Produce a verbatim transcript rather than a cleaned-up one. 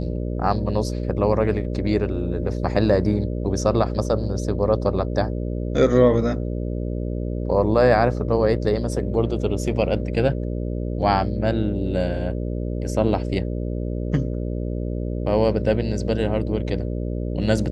عم نصح اللي هو الراجل الكبير اللي في محل قديم وبيصلح مثلا سيرفرات ولا بتاع. ايه الرعب ده؟ والله عارف اللي هو ايه، تلاقيه ماسك بوردة الريسيفر قد كده وعمال آه، يصلح فيها. فهو ده بالنسبة لي الهاردوير كده، والناس